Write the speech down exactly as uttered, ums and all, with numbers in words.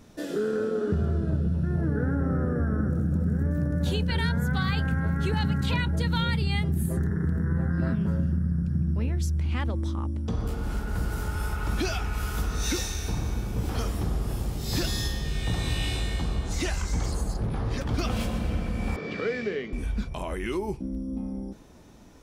Keep it up, Spike! You have a captive audience! Hmm. Where's Paddle Pop? Training, are you?